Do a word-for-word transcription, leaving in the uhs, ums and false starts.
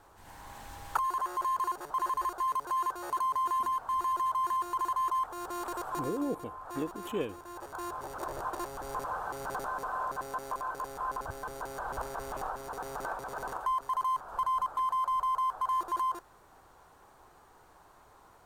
Oh, look at you.